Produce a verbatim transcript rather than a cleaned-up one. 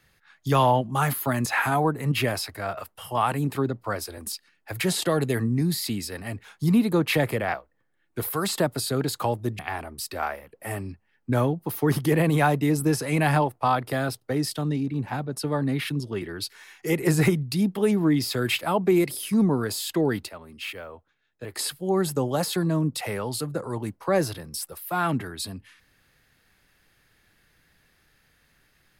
Y'all, my friends Howard and Jessica of Plotting Through the Presidents have just started their new season, and you need to go check it out. The first episode is called The Addams Diet, and no, before you get any ideas, this ain't a health podcast based on the eating habits of our nation's leaders. It is a deeply researched, albeit humorous storytelling show that explores the lesser-known tales of the early presidents, the founders, and